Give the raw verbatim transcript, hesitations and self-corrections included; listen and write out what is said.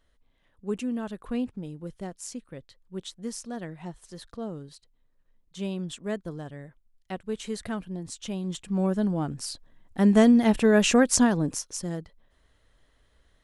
Would you not acquaint me with that secret which this letter hath disclosed?" James read the letter, at which his countenance changed more than once, and then, after a short silence, said,